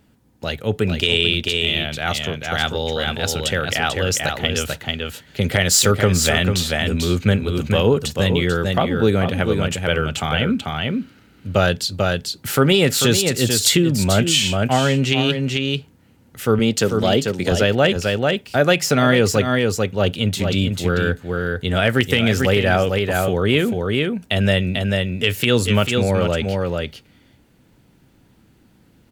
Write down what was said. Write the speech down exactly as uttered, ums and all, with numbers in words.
like Open, like Gate, Open Gate and Astral and Travel and, and Esoteric, and Esoteric Atlas, Atlas that kind of that kind of can kind of circumvent, kind of circumvent the movement with the boat, the boat then you're then probably you're going probably to have a much better much time. time. But but for me, it's for just me, it's, it's just too it's much, too much R N G. R N G. For me to for like me to because like, I like because I like I like scenarios I like scenarios like like Into like Deep into where deep, where you know everything, you know, everything is laid out laid out for you for you and then and then it feels it much feels more much like more like